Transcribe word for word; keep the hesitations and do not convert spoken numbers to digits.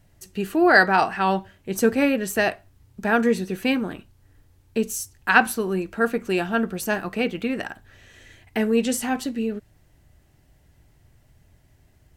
before about how it's okay to set boundaries with your family. It's absolutely, perfectly, one hundred percent okay to do that. And we just have to be